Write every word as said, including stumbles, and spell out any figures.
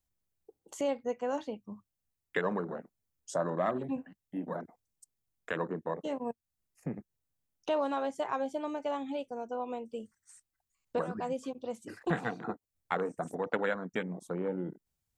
Sí, te quedó rico. Quedó muy bueno, saludable y bueno, que es lo que importa. Qué bueno. Qué bueno, a veces, a veces no me quedan ricos, no te voy a mentir, pero Bueno, casi siempre sí. a ver, tampoco te voy a mentir, no soy el,